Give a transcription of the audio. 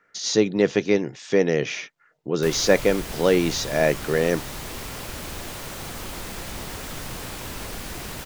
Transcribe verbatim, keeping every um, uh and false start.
significant finish was a second place at Grand